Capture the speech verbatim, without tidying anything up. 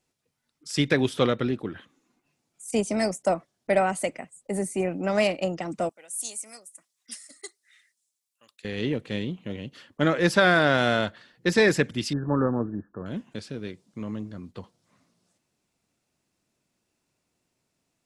¿Sí te gustó la película? Sí, sí me gustó, pero a secas. Es decir, no me encantó, pero sí, sí me gustó. Ok, ok, ok. Bueno, esa, ese escepticismo lo hemos visto, ¿eh? Ese de no me encantó.